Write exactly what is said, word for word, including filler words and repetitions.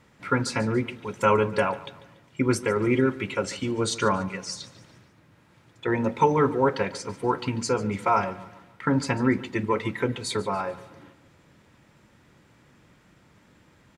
Prince Henry without a doubt. He was their leader because he was strongest. During the polar vortex of fourteen seventy-five, Prince Henrique did what he could to survive.